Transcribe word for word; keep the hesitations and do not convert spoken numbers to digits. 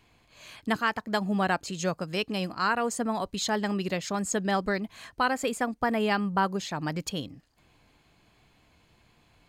Nakatakdang humarap si Djokovic ngayong araw sa mga opisyal ng migrasyon sa Melbourne para sa isang panayam bago siya ma-detain.